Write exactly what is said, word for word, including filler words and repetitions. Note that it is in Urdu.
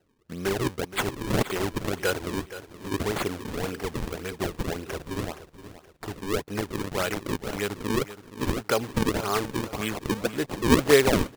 میرے بچے کے اتنا ڈر روٹیشن فون کے بنے کو فون کر دوں تو اپنے گروباری کو کلیئر کیے کم پریشان چیز بدلے چھوڑ دے گا.